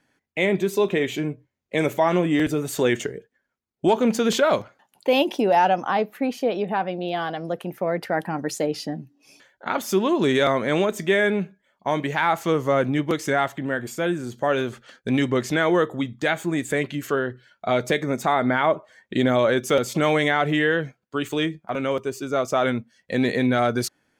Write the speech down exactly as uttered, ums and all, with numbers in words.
and dislocation in the final years of the slave trade. Welcome to the show. Thank you, Adam. I appreciate you having me on. I'm looking forward to our conversation. Absolutely. Um, and once again, on behalf of uh, New Books in African American Studies, as part of the New Books Network, we definitely thank you for uh, taking the time out. You know, it's uh, snowing out here briefly. I don't know what this is outside in in, in uh, this